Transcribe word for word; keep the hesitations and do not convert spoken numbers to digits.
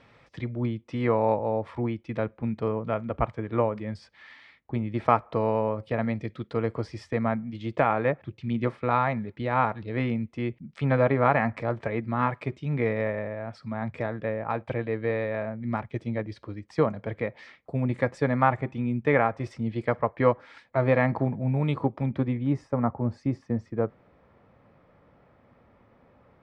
distribuiti o, o fruiti dal punto, da, da parte dell'audience. Quindi di fatto chiaramente tutto l'ecosistema digitale, tutti i media offline, le P R, gli eventi, fino ad arrivare anche al trade marketing e insomma anche alle altre leve di marketing a disposizione, perché comunicazione e marketing integrati significa proprio avere anche un, un unico punto di vista, una consistency da